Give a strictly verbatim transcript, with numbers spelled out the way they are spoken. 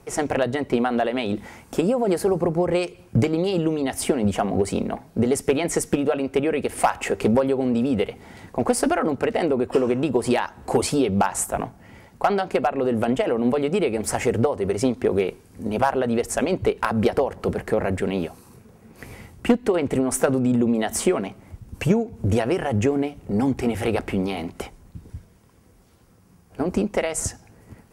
Sempre la gente mi manda le mail che io voglio solo proporre delle mie illuminazioni, diciamo così, no? Delle esperienze spirituali interiori che faccio e che voglio condividere. Con questo però non pretendo che quello che dico sia così e basta, no? Quando anche parlo del Vangelo non voglio dire che un sacerdote, per esempio, che ne parla diversamente abbia torto perché ho ragione io. Più tu entri in uno stato di illuminazione, più di aver ragione non te ne frega più niente. Non ti interessa.